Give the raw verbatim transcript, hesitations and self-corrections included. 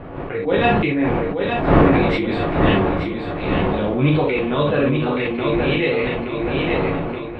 Precuelas tienen precuelas, principios al final, principios al final. Lo único que no termino que no termine